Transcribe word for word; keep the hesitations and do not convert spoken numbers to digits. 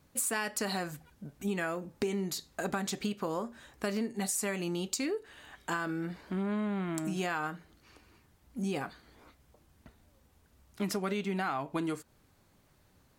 It's sad to have, you know, binned a bunch of people that I didn't necessarily need to. Um, mm. Yeah. Yeah. And so what do you do now when you're...